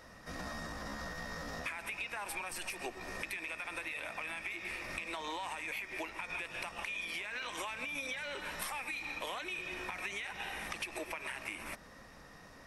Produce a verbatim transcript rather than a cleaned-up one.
Hati kita harus merasa cukup. Itu yang dikatakan tadi oleh Nabi, innallaha yuhibbul abda taqiyal ghaniyal khafi. Ghani artinya kecukupan hati.